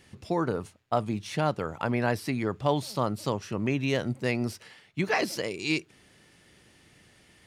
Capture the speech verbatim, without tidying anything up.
supportive of each other. I mean, I see your posts on social media and things. You guys say